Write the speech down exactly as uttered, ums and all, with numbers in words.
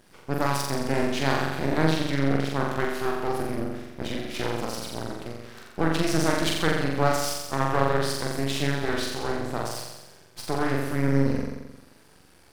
with Austin, Ben, Jack, and as you do, I just want to pray for both of you as you share with us this morning. Okay? Lord Jesus, I just pray that you bless our brothers as they share their story with us, story of freedom in you.